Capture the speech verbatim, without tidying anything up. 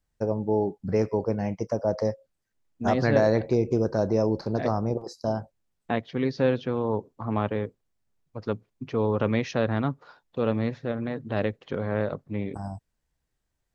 तक हम वो ब्रेक होके नाइन्टी तक आते हैं। नहीं आपने सर, डायरेक्ट एटी बता दिया, उतना तो हमें बचता है। एक्चुअली सर जो हमारे मतलब जो रमेश सर है ना, तो रमेश सर ने डायरेक्ट जो है अपनी हाँ